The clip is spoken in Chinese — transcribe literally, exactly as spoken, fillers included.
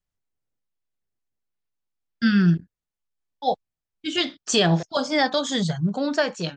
嗯，不，就是拣货现在都是人工在拣